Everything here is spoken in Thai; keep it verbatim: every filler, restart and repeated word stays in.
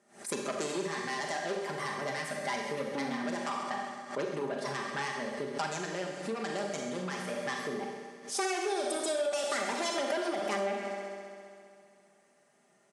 สิบกว่าปีที่ผ่านมาแล้วจะเอ้ยคำถามก็จะน่าสนใจขึ้นคำถามก็จะตอบแบบเฮ้ยดูแบบฉลาดมากเลยคือตอนนี้มันเริ่มที่ว่ามันเริ่มเป็นเรื่อง mindset มากขึ้นแหละใช่พี่จริงๆในต่างประเทศมันก็มีเหมือนกันนะ